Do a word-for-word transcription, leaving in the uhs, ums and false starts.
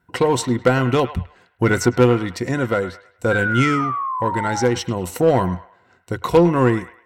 closely bound up with its ability to innovate that a new organizational form, the culinary